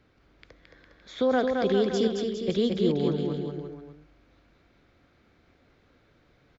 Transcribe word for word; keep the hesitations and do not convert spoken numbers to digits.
сорок третий регион.